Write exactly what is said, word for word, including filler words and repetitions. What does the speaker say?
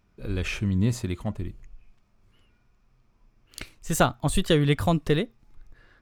La cheminée, c'est l'écran télé. C'est ça. Ensuite, il y a eu l'écran de télé.